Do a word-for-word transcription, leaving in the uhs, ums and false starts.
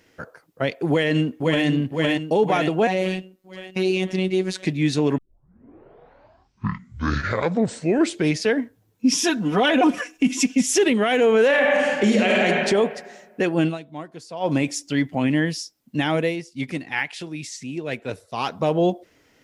right? When, when, when, oh, by the way, hey, Anthony Davis could use a little. They have a floor spacer. He's sitting right over. He's, he's sitting right over there. He, I, I joked that when like Marc Gasol makes three pointers nowadays, you can actually see like the thought bubble